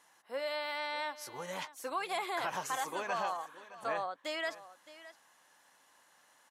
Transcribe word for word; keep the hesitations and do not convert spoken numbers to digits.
へえ、すごいねすごいねカラスすごいなそうっていうらしい